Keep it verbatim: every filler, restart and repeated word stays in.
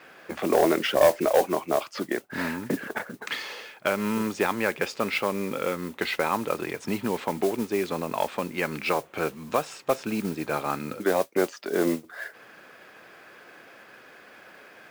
den verlorenen Schafen auch noch nachzugehen. Mhm. Ähm, Sie haben ja gestern schon ähm, geschwärmt, also jetzt nicht nur vom Bodensee, sondern auch von Ihrem Job. Was, was lieben Sie daran? Wir hatten jetzt im